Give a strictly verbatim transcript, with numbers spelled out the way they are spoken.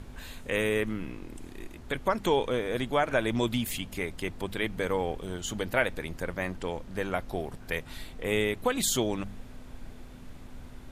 Eh, per quanto eh, riguarda le modifiche che potrebbero eh, subentrare per intervento della Corte, eh, quali sono?